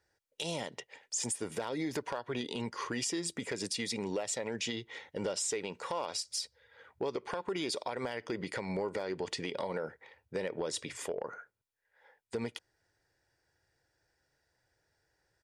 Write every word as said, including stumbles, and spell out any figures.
And since the value of the property increases because it's using less energy and thus saving costs, well, the property has automatically become more valuable to the owner than it was before. The